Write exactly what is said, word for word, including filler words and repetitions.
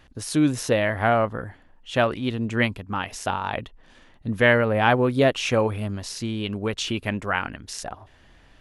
The soothsayer, however, shall eat and drink at my side, and verily I will yet show him a sea in which he can drown himself.